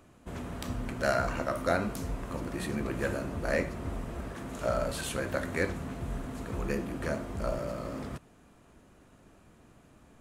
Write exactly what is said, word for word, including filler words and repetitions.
Kita harapkan kompetisi ini berjalan baik, uh, sesuai target, kemudian juga uh,